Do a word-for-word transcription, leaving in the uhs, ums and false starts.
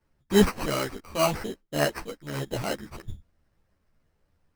discharge across it, that's what led to hydrogen.